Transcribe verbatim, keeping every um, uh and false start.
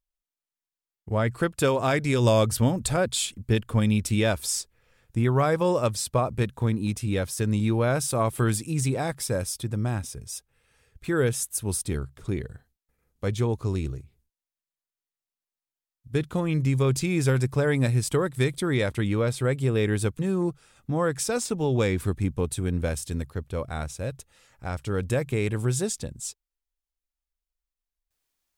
Why crypto ideologues won't touch Bitcoin E T Fs. The arrival of spot Bitcoin E T Fs in the U S offers easy access to the masses. Purists will steer clear. By Joel Khalili. Bitcoin devotees are declaring a historic victory after U S regulators a new, more accessible way for people to invest in the crypto asset after a decade of resistance.